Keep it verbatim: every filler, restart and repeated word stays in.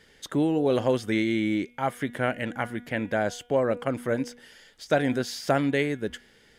School will host the Africa and African Diaspora Conference starting this Sunday, the